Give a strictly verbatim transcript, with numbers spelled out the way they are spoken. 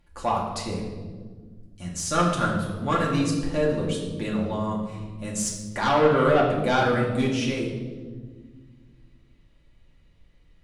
clock ticked. And sometimes one of these peddlers had been along and scoured her up and got her in good shape.